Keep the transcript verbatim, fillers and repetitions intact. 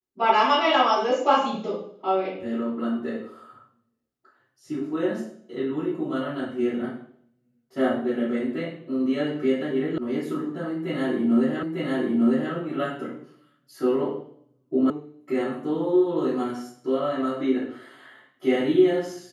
Barájamela más despacito. A ver. Te lo planteo. Si fueras el único humano en la Tierra, o sea, de repente un día despiertas y eres, no hay absolutamente nadie, y no dejaron nadie, y no dejaron ni rastro, solo humanos, quedan todo lo demás, toda la demás vida. ¿Qué harías?